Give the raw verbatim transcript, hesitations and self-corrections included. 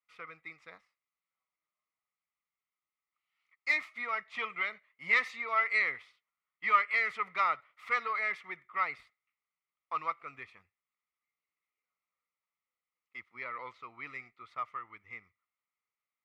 seventeen says? If you are children, yes, you are heirs. You are heirs of God, fellow heirs with Christ. On what condition? If we are also willing to suffer with Him